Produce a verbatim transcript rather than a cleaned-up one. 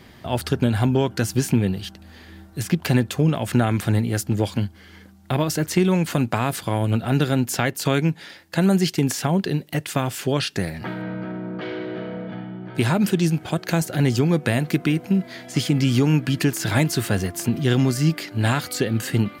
Auftritten in Hamburg, das wissen wir nicht. Es gibt keine Tonaufnahmen von den ersten Wochen. Aber aus Erzählungen von Barfrauen und anderen Zeitzeugen kann man sich den Sound in etwa vorstellen. Wir haben für diesen Podcast eine junge Band gebeten, sich in die jungen Beatles reinzuversetzen, ihre Musik nachzuempfinden.